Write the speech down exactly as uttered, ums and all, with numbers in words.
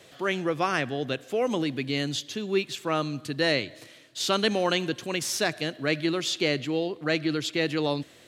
Spring revival that formally begins two weeks from today. Sunday morning, the twenty-second, regular schedule, regular schedule on